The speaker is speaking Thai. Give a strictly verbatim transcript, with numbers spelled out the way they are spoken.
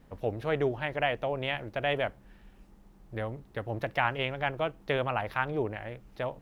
เดี๋ยวผมช่วยดูให้ก็ได้โต๊ะเนี้ยจะได้แบบเดี๋ยวเดี๋ยวผมจัดการเองแล้วกันก็เจอมาหลายครั้งอยู่เนี่ยเจ้า